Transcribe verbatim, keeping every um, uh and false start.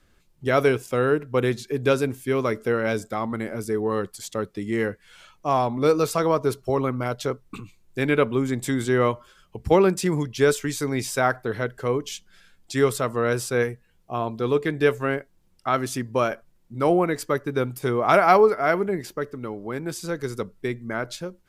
Yeah, they're third, but it it doesn't feel like they're as dominant as they were to start the year. Um, let, let's talk about this Portland matchup. They ended up losing two zero. A Portland team who just recently sacked their head coach, Gio Savarese. Um, they're looking different, obviously, but no one expected them to. I, I was I wouldn't expect them to win necessarily because it's a big matchup.